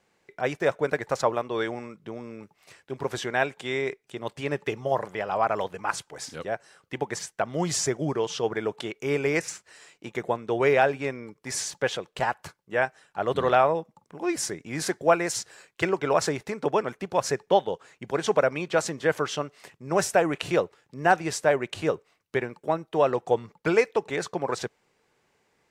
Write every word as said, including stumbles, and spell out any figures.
ahí te das cuenta que estás hablando de un, de un, de un profesional que, que no tiene temor de alabar a los demás, pues. Yep. ¿Ya? Un tipo que está muy seguro sobre lo que él es y que cuando ve a alguien, this special cat, ¿ya? Al otro mm. lado, lo dice. Y dice cuál es, qué es lo que lo hace distinto. Bueno, el tipo hace todo. Y por eso para mí Justin Jefferson no es Tyreek Hill. Nadie es Tyreek Hill. Pero en cuanto a lo completo que es como receptor,